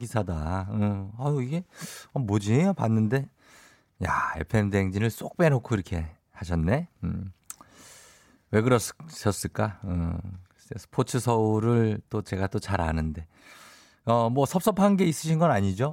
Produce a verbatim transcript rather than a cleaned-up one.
기사다. 응. 아유, 이게, 어, 뭐지? 봤는데, 야, 에프엠 대행진을 쏙 빼놓고 이렇게 하셨네. 음. 왜 그러셨을까? 음. 스포츠 서울을 또 제가 또 잘 아는데. 어, 뭐 섭섭한 게 있으신 건 아니죠?